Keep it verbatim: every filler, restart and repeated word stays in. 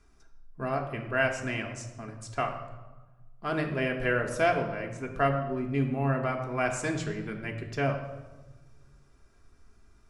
wrought in brass nails on its top. On it lay a pair of saddlebags that probably knew more about the last century than they could tell.